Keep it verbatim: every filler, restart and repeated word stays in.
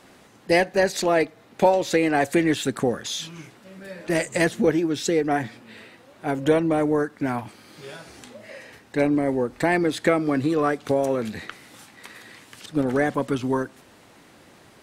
that that's like Paul saying, I finished the course. That, that's what he was saying. I, I've done my work now. Yeah. Done my work. Time has come when he, like Paul, and is going to wrap up his work